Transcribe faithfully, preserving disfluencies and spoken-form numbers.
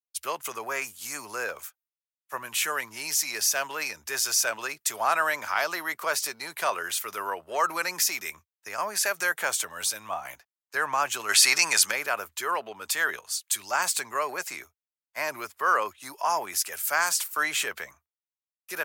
It's built for the way you live. From ensuring easy assembly and disassembly to honoring highly requested new colors for their award-winning seating, they always have their customers in mind. Their modular seating is made out of durable materials to last and grow with you. And with Burrow, you always get fast, free shipping. Get up